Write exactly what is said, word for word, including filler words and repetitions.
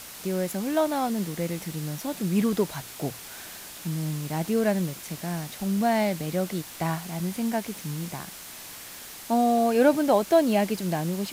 라디오에서 흘러나오는 노래를 들으면서 좀 위로도 받고, 저는 이 라디오라는 매체가 정말 매력이 있다라는 생각이 듭니다. 어, 여러분도 어떤 이야기 좀 나누고 싶으세요?